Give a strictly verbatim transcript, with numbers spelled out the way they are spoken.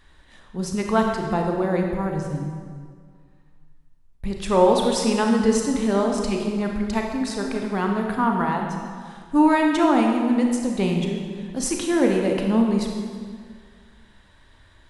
was neglected by the wary partisan. Patrols were seen on the distant hills taking their protecting circuit around their comrades, who were enjoying, in the midst of danger, a security that can only